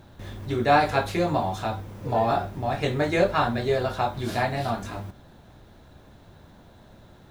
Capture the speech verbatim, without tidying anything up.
อยู่ได้ครับเชื่อหมอครับหมอหมอเห็นมาเยอะผ่านมาเยอะแล้วครับอยู่ได้แน่นอนครับ